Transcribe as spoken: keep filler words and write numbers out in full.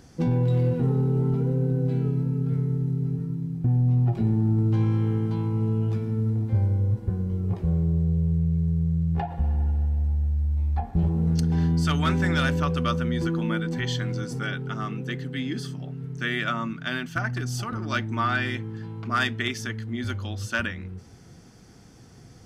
So one thing that I felt about the musical meditations is that um, they could be useful. They um, and in fact, it's sort of like my my basic musical setting.